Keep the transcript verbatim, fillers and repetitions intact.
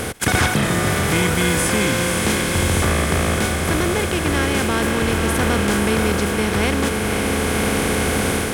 B B C. समंदर के किनारे आबाद होने के सबब मुंबई में जितने गैर